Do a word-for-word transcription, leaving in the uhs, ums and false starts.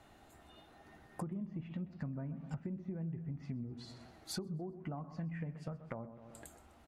Korean systems combine offensive and defensive moves, so both locks and strikes are taught.